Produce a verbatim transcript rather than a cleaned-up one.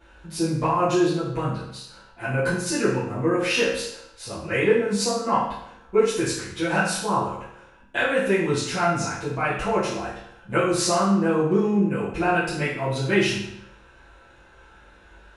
sent barges in abundance, and a considerable number of ships, some laden and some not, which this creature had swallowed. Everything was transacted by torchlight, no sun, no moon, no planet to make observation.